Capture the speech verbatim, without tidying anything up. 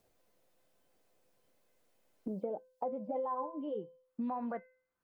जला अच्छा जलाऊंगी मोमबत्ती।